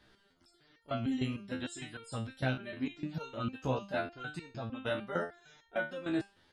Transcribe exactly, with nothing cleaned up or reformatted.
unveiling the decisions of the cabinet meeting held on the twelfth and thirteenth of November at the Ministry